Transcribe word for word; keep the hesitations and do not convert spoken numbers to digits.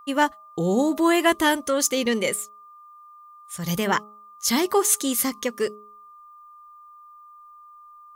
はオーボエが担当しているんです。それではチャイコフスキー作曲